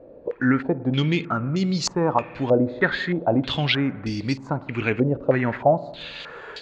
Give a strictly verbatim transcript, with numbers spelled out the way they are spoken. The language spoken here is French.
le fait de nommer un émissaire pour aller chercher à l'étranger des médecins qui voudraient venir travailler en France,